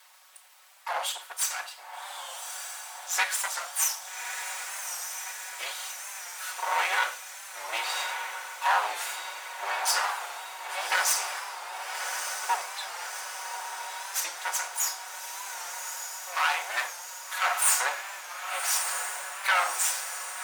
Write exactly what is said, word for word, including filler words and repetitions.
Ausrufezeichen. Sechster Satz. Ich freue mich auf unser Wiedersehen. Punkt. Siebter Satz. Meine Katze ist ganz